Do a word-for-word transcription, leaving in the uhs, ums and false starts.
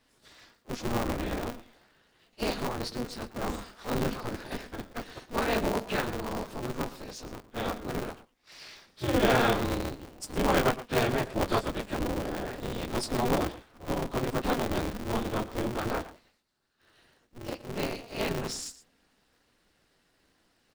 Hvordan har du det da? Jeg har det stort sett bra. Alle har det. Bare jeg våken og får med kaffe, så ja, det er bra. Du, um, du har jo vært med på Teaterfabrikken nå i ganske mange år, og kan du fortelle om en vanlig dag på jobben her? Det, det er nesten